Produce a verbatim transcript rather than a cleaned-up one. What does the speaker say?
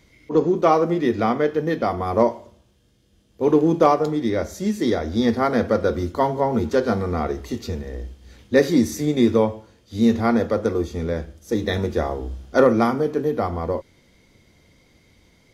The who does me the Lamet and Nidamaro. But who does me the Caesar, Yentana, but the be Kong Kong, Jajanari, kitchen. Let she see me though, Yentana, but the Lucian, say damage out. I don't Lamet and Nidamaro.